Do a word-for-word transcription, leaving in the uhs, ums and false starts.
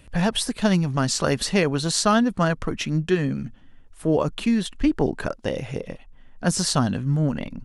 Perhaps the cutting of my slave's hair was a sign of my approaching doom, for accused people cut their hair as a sign of mourning.